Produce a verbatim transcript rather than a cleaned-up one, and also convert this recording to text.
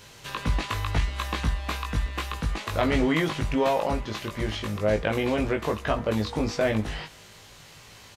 I mean, we used to do our own distribution, right? I mean, when record companies couldn't sign